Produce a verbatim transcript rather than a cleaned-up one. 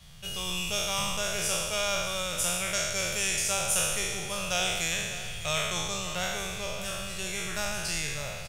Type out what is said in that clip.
तो उनका काम था कि सबका संगठन करके एक साथ सबके कूपन डाल के और टोकन उठा के उनको अपने अपनी जगह बिठाना चाहिए था।